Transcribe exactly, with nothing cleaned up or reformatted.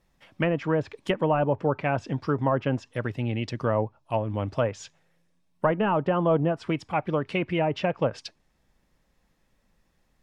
Manage risk, get reliable forecasts, improve margins, everything you need to grow all in one place. Right now, download NetSuite's popular K P I checklist.